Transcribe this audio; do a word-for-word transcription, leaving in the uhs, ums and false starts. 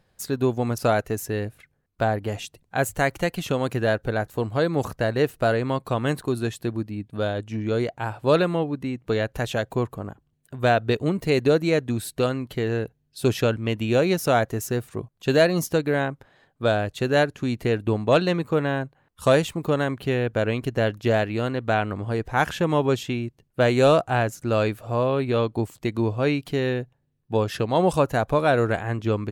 فصل دوم ساعت صفر برگشتیم. از تک تک شما که در پلتفرم‌های مختلف برای ما کامنت گذاشته بودید و جویای احوال ما بودید باید تشکر کنم و به اون تعدادی از دوستان که سوشال مدیای ساعت صفر رو چه در اینستاگرام و چه در توییتر دنبال نمی‌کنن خواهش میکنم که برای اینکه در جریان برنامه‌های پخش ما باشید و یا از لایوها یا گفتگوهایی که با شما مخاطب‌ها قراره انجام